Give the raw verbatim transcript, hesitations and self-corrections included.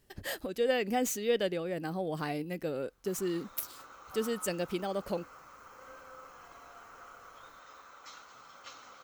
我觉得你看十月的留言，然后我还那个就是就是整个频道都空。